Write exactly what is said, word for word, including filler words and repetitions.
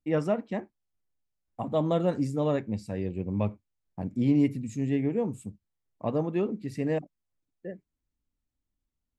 yazarken adamlardan izin alarak mesai yazıyordum. Bak hani iyi niyeti düşünceyi görüyor musun? Adamı diyordum ki seni